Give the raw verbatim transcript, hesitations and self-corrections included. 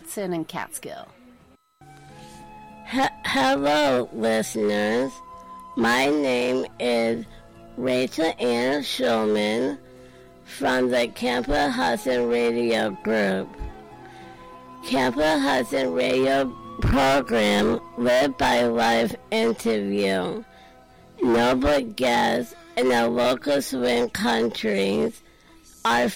Sin and Catskill. H- Hello, listeners. My name is Rachel Ann Schulman from the Camper Hudson Radio Group. Camper Hudson Radio program Live by Life interview noble guests in the local swing countries are